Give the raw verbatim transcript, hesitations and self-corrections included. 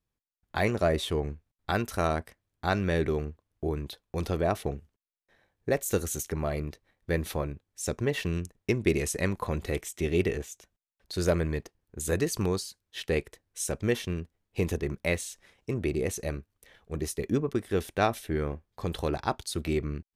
Einreichung, Antrag, Anmeldung und Unterwerfung. Letzteres ist gemeint, wenn von Submission im B D S M-Kontext die Rede ist. Zusammen mit Sadismus steckt Submission hinter dem S in B D S M und ist der Überbegriff dafür, Kontrolle abzugeben